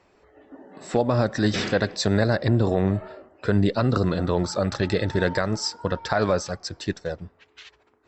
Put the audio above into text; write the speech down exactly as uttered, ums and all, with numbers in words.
Vorbehaltlich redaktioneller Änderungen können die anderen Änderungsanträge entweder ganz oder teilweise akzeptiert werden.